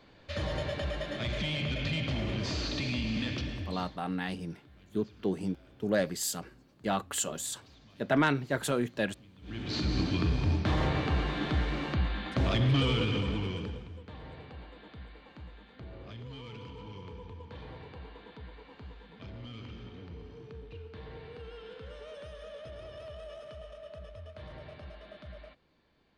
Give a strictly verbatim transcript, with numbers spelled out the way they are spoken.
Palataan näihin juttuihin tulevissa jaksoissa. Ja tämän jakson yhteydessä